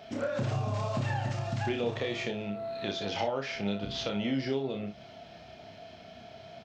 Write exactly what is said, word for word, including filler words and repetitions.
Relocation is, is harsh and it's unusual, and